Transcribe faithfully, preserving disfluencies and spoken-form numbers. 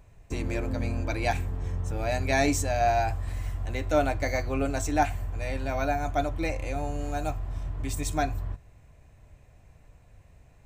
Kasi meron kaming barya. So ayan guys, uh, andito nagkakagulo na sila dahil wala nga panukli yung ano, businessman.